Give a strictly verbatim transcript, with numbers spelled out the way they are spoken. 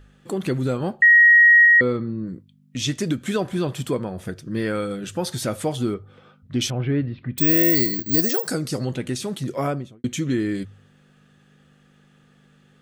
compte qu'à bout d'un moment, euh, j'étais de plus en plus dans le tutoiement en fait. Mais euh, je pense que c'est à force de d'échanger, discuter. Il y a des gens quand même qui remontent la question, qui disent ah mais sur YouTube les